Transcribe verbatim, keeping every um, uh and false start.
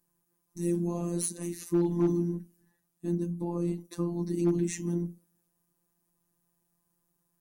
There was a full moon, and the boy told the Englishman,